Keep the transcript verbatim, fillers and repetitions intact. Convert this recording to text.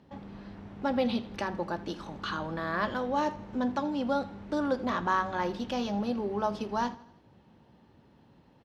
มันเป็นเหตุการณ์ปกติของเขานะเราว่ามันต้องมีเบื้องตื้นลึกหนาบางอะไรที่แกยังไม่รู้เราคิดว่า